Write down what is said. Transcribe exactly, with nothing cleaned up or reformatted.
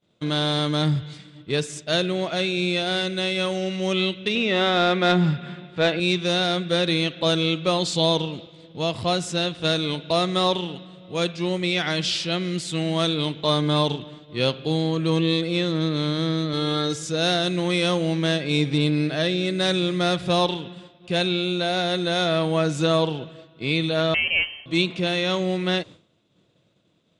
أمامه يسأل أيان يوم القيامة فإذا برق البصر وخسف القمر وجمع الشمس والقمر يقول الإنسان يومئذ أين المفر كلا لا وزر إلى ربك يومئذ